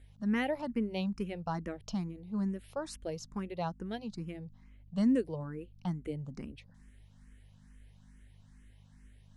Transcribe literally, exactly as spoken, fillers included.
The matter had been named to him by D'Artagnan, who in the first place pointed out the money to him, then the glory, and then the danger.